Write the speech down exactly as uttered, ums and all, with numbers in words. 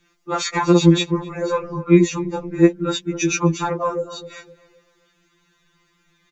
Les cases més properes al nucli són també les pitjors conservades.